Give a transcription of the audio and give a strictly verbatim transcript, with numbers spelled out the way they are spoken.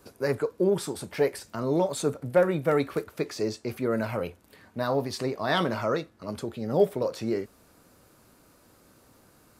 They've got all sorts of tricks and lots of very, very quick fixes if you're in a hurry. Now, obviously, I am in a hurry, and I'm talking an awful lot to you.